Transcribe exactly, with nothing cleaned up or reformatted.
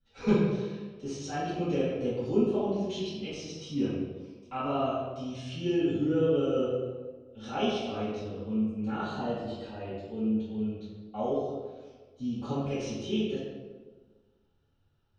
Das ist eigentlich nur der der Grund, warum diese Geschichten existieren. Aber die viel höhere Reichweite und Nachhaltigkeit und und auch die Komplexität des